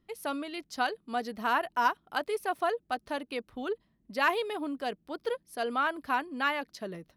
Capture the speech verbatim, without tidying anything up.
सम्मिलित छल मझधार आ अति सफल पत्थर के फूल, जाहिमे हुनकर पुत्र सलमान खान नायक छलथि।